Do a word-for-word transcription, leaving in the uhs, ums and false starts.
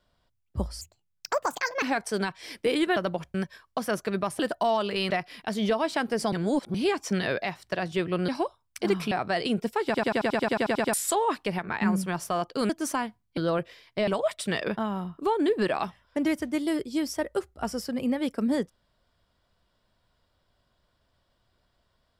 Post. Oh, post. Alla de här högtiderna, det är ju väldigt där borta. Och sen ska vi bara lite all in det. Alltså jag har känt en sån mothet nu efter att jul och nyår. Jaha, är det klöver? Inte för att jag, jag, jag, jag, jag, jag, jag, jag saker hemma mm. än som jag sa att under lite så här nyår är klart nu. Ah. Vad nu då? Men du vet att det ljusar upp. Alltså så innan vi kom hit